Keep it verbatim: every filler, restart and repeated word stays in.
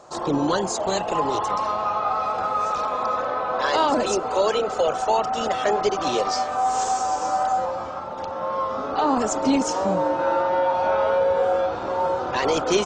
in one square kilometer. And oh, it's been pouring for fourteen hundred years. Oh, it's beautiful. And it is